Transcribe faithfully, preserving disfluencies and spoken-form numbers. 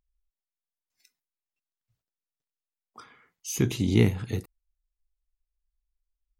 Ce qui hier était